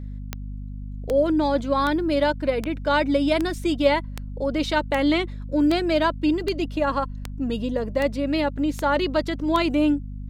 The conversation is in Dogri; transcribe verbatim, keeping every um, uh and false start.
ओह् नौजोआन मेरा क्रैडिट कार्ड लेइयै नस्सी गेआ ऐ। ओह्दे शा पैह्लें उ'न्नै मेरा पिन बी दिक्खेआ हा। मिगी लगदा ऐ जे में अपनी सारी बचत मोहाई देङ।